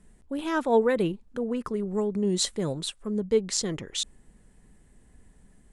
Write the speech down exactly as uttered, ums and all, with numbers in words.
We have already the weekly world news films from the big centers.